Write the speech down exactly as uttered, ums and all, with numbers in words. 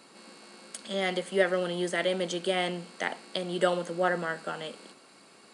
And if you ever want to use that image again that and you don't want the watermark on it,